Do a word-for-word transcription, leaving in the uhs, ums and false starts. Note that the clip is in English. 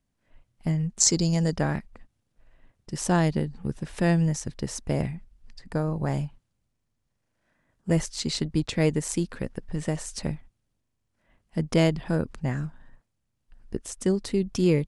and, sitting in the dark, decided with the firmness of despair to go away, lest she should betray the secret that possessed her, a dead hope now, but still too dear